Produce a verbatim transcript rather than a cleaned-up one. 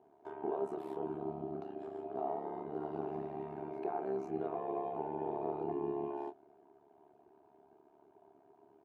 was a friend. All I've got is no one.